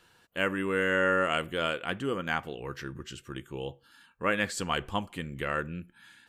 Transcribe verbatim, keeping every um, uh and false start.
everywhere. I've got, I do have an apple orchard, which is pretty cool, right next to my pumpkin garden.